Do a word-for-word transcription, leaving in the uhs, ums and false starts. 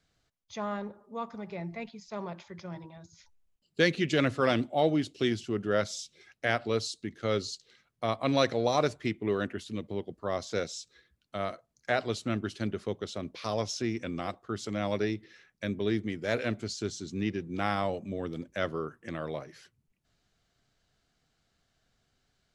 John, welcome again. Thank you so much for joining us. Thank you, Jennifer. I'm always pleased to address Atlas because uh, unlike a lot of people who are interested in the political process, uh, Atlas members tend to focus on policy and not personality. And believe me, that emphasis is needed now more than ever in our life.